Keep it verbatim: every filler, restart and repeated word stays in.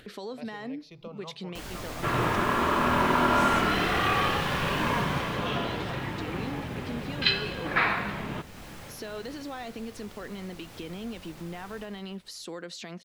full of men, which can make you feel uncomfortable. It can feel really overwhelming. So this is why I think it's important in the beginning, if you've never done any sort of strength